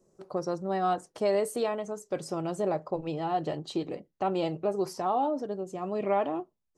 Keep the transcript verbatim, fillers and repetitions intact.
cosas nuevas. ¿Qué decían esas personas de la comida allá en Chile? ¿También les gustaba o se les hacía muy rara?